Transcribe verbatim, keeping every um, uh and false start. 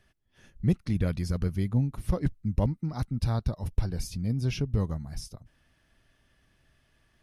Mitglieder dieser Bewegung verübten Bombenattentate auf palästinensische Bürgermeister.